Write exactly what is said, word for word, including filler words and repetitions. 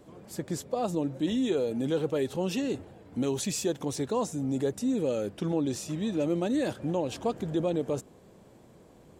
Ce qui se passe dans le pays euh, ne leur est pas étranger. Mais aussi s'il y a des conséquences négatives, euh, tout le monde les subit de la même manière. Non, je crois que le débat n'est pas...